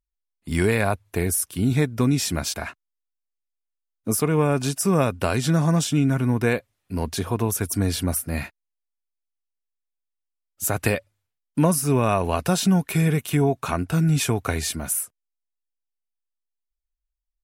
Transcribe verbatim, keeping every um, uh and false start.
ゆえあってスキンヘッドにしました。それは実は大事な話になるので、後ほど説明しますね。さて、まずは私の経歴を簡単に紹介します。